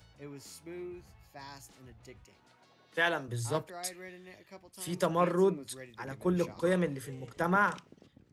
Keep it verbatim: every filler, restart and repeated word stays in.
It was smooth, fast, and addicting. فعلا بالظبط، في تمرد على كل القيم اللي في المجتمع